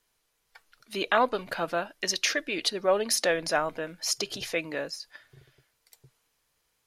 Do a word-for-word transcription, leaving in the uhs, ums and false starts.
The album cover is a tribute to the Rolling Stones album "Sticky Fingers".